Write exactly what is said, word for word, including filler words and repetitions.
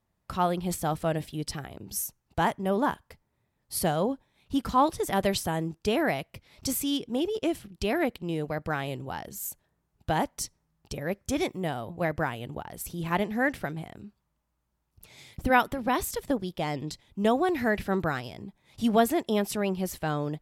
calling his cell phone a few times, but no luck. So he called his other son, Derek, to see maybe if Derek knew where Brian was. But Derek didn't know where Brian was. He hadn't heard from him. Throughout the rest of the weekend, no one heard from Brian. He wasn't answering his phone,